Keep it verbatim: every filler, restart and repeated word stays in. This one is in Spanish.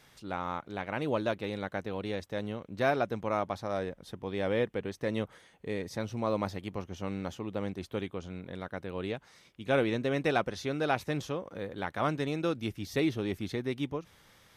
La, la gran igualdad que hay en la categoría este año. Ya la temporada pasada se podía ver, pero este año eh, se han sumado más equipos que son absolutamente históricos en, en la categoría. Y claro, evidentemente la presión del ascenso eh, la acaban teniendo dieciséis o diecisiete equipos,